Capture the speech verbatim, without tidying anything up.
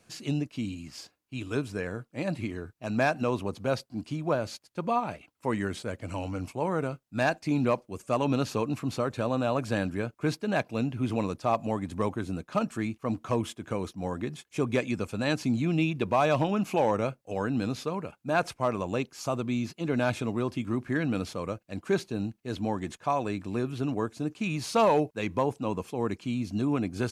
in the Keys. He lives there and here, and Matt knows what's best in Key West to buy for your second home in Florida. Matt teamed up with fellow Minnesotan from Sartell and Alexandria, Kristen Eklund, who's one of the top mortgage brokers in the country from Coast to Coast Mortgage. She'll get you the financing you need to buy a home in Florida or in Minnesota. Matt's part of the Lake Sotheby's International Realty Group here in Minnesota, and Kristen, his mortgage colleague, lives and works in the Keys, so they both know the Florida Keys, new and existing